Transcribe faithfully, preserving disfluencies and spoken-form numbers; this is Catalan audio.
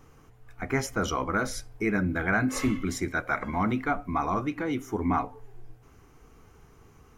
Aquestes obres eren de gran simplicitat harmònica, melòdica i formal.